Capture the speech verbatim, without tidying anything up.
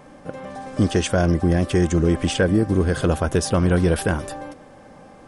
این کشور میگویند که جلوی پیشروی گروه خلافت اسلامی را گرفتند.